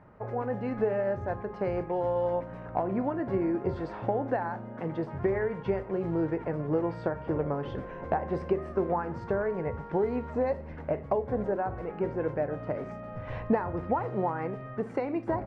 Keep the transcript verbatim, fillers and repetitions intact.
You don't want to do this at the table. All you want to do is just hold that and just very gently move it in little circular motion. That just gets the wine stirring and it breathes it, it opens it up, and it gives it a better taste. Now with white wine, the same exact